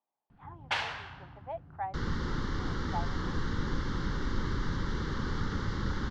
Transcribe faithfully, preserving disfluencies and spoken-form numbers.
Now you've made me think of it, cried Mrs. Peter excitedly.